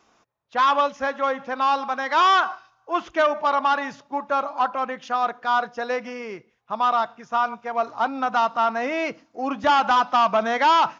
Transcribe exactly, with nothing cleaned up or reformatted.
चावल से जो इथेनॉल बनेगा उसके ऊपर हमारी स्कूटर, ऑटो रिक्शा और कार चलेगी। हमारा किसान केवल अन्नदाता नहीं ऊर्जा दाता बनेगा।